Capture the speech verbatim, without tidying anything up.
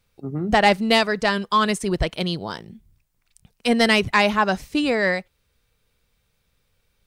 mm-hmm. that I've never done, honestly, with like anyone. And then I, I have a fear